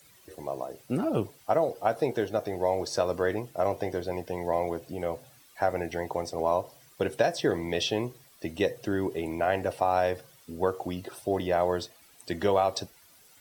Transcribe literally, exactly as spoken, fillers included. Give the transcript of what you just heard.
for my life. No, I don't. I think there's nothing wrong with celebrating. I don't think there's anything wrong with, you know, having a drink once in a while. But if that's your mission, to get through a nine to five work week, forty hours, to go out to